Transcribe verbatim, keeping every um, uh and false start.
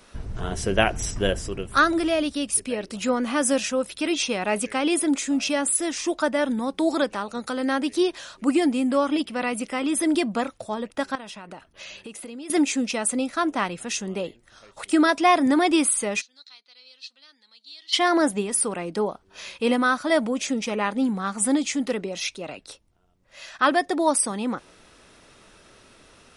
Angliyalik ekspert Jon Hazershaw fikricha, radikalizm tushunchasi shu qadar noto'g'ri talqin qilinadiki, bugun dindorlik va radikalizmga bir qolipda qarashadi. Ekstremizm tushunchasining ham ta'rifi shunday. Hukumatlar nima desa, shuni qaytaraverish bilan nimaga erishamiz deya so'raydi u. Ilm ahli bu tushunchalarning mag'zini tushuntirib berish kerak. Albatta bu oson emas.